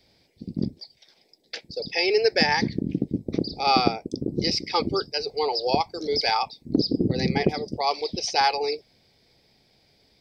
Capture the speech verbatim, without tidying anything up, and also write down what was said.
So pain in the back, uh, discomfort, doesn't want to walk or move out, or they might have a problem with the saddling.